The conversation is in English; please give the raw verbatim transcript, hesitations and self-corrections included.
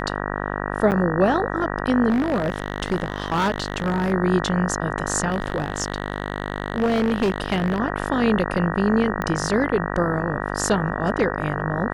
from well up in the north to the hot, dry regions of the southwest. When he cannot find a convenient deserted burrow of some other animal,